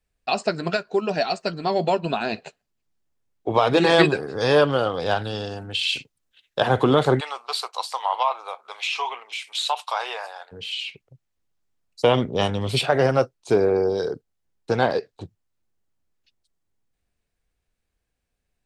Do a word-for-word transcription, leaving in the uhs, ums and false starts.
عصتك دماغك كله هيعصتك دماغه برضه معاك. وبعدين هي هي كده. هي م- يعني مش، احنا كلنا خارجين نتبسط اصلا مع بعض، ده ده مش شغل، مش مش صفقة هي يعني، مش فاهم يعني، مفيش حاجة هنا ت... تنا...